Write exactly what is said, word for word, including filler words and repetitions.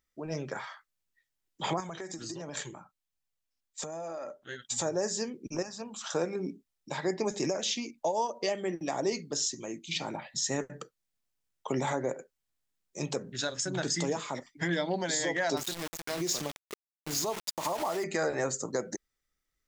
وننجح مهما كانت الدنيا بالظبط. رخمه. ف... ايوه فلازم لازم في خلال ال- الحاجات دي ما تقلقش. اه اعمل اللي عليك بس ما يجيش على حساب كل حاجه انت مش على حساب نفسيتك. بتضيعها على هي عموما هي جايه على بالظبط حساب نفسيتي اكتر. جسمك. بالظبط حرام عليك يعني يا اسطى بجد.